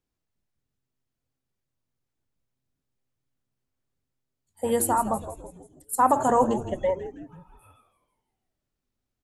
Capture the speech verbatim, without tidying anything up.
هي صعبة، صعبة كراجل كمان.